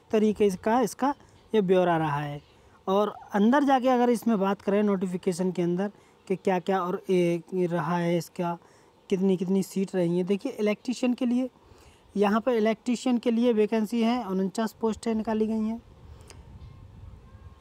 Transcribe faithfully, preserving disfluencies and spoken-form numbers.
तरीके का इसका ये ब्यौरा रहा है। और अंदर जाके अगर इसमें बात करें नोटिफिकेशन के अंदर कि क्या क्या और ए, रहा है, इसका कितनी कितनी सीट रही है। देखिए इलेक्ट्रीशियन के लिए यहाँ पर इलेक्ट्रीशियन के लिए वैकेंसी है, उनचास पोस्टें निकाली गई हैं।